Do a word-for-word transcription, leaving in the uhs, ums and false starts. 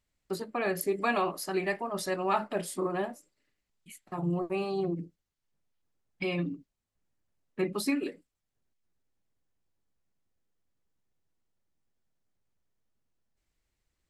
Entonces, para decir, bueno, salir a conocer nuevas personas está muy eh, está imposible.